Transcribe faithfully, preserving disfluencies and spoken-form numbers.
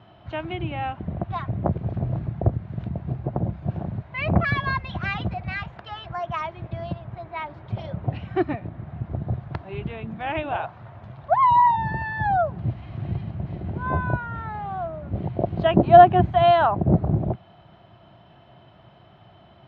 Jump video. Go. First time on the ice, and I skate like I've been doing it since I was two. Well, you're doing very well. Woo! Whoa! Check, you're like a sail.